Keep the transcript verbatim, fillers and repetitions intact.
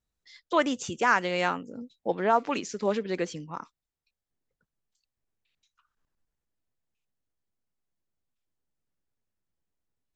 坐地起价这个样子。我不知道布里斯托是不是这个情况。